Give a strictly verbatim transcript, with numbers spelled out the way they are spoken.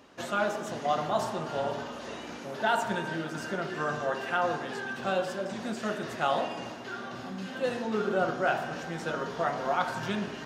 Exercise is a lot of muscle involved. And what that's going to do is it's going to burn more calories because, as you can start to tell, I'm getting a little bit out of breath, which means that I require more oxygen,